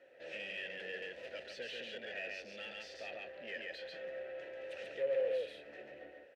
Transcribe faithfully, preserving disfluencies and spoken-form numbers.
And an obsession that has not stopped yet. Yes.